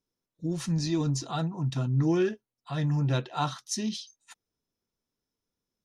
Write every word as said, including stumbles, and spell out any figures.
Rufen Sie uns an unter null einhundertachtzig